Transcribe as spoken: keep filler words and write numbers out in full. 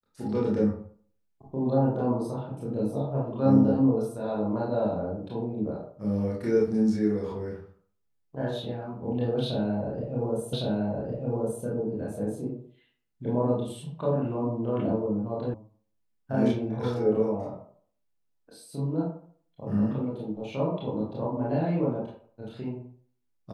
فقدان الدم. فقدان الدم صح، تصدق صح، فقدان اه. الدم بس على مدى طويل بقى. اه كده اتنين زيرو يا اخويا. ماشي يا عم، قول لي يا باشا. ايه هو السبب الأساسي لمرض السكر اللي هو من النوع الأول اللي هو طيب؟ ماشي هل اديني اختيارات. هو السمنة ولا مم. قلة النشاط ولا اضطراب مناعي ولا التدخين؟